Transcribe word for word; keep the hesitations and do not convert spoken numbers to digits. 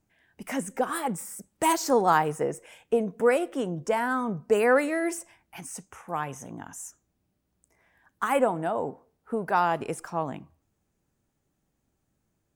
Because God specializes in breaking down barriers and surprising us. I don't know who God is calling.